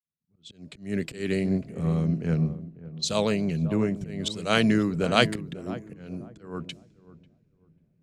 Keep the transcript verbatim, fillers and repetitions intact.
was in communicating um, and, and selling and doing things that I knew that I could do, and there were two